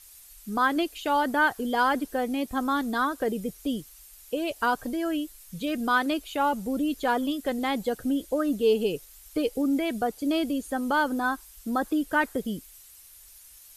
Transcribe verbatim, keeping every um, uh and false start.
मानेकशॉ दा इलाज करने थमां नांह् करी दित्ती, एह् आखदे होई जे मानेकशॉ बुरी चाल्लीं कन्नै जख्मी होई गे हे ते उं'दे बचने दी संभावना मती घट्ट ही।